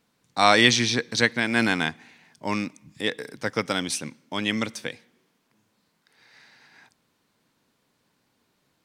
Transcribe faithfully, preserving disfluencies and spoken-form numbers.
A Ježíš řekne, ne, ne, ne, on, je, takhle to nemyslím, on je mrtvý.